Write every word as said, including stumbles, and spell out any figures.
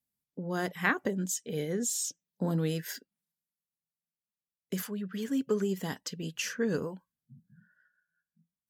what happens is when we've, if we really believe that to be true,